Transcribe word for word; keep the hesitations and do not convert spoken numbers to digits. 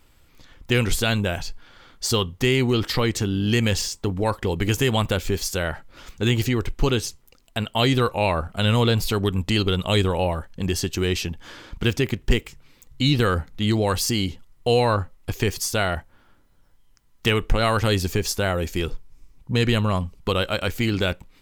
They understand that. So they will try to limit the workload because they want that fifth star. I think if you were to put it an either or, and I know Leinster wouldn't deal with an either or in this situation, but if they could pick either the U R C or a fifth star, they would prioritise the fifth star, I feel. Maybe I'm wrong, but I, I feel that